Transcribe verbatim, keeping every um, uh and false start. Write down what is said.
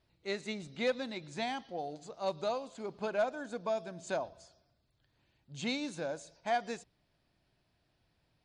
is he's given examples of those who have put others above themselves. Jesus had this